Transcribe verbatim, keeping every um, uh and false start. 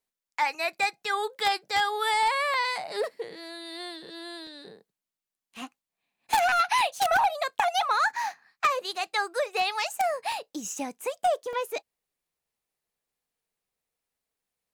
あなたってお方は。あ、あ、ひまわりの種もありがとうございます。一生ついていきます。